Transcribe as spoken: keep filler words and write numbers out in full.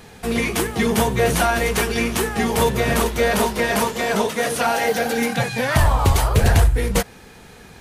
क्यों हो गए सारे जंगली, क्यों हो गए हो गए हो गए हो गए हो गए सारे जंगली इकट्ठे।